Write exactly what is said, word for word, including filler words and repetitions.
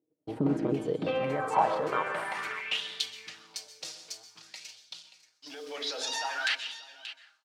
fünfundzwanzig. Wir zeichnen auf. Glückwunsch, das ist